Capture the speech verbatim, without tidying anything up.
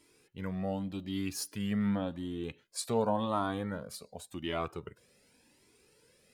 in un mondo di Steam, di store online, ho studiato perché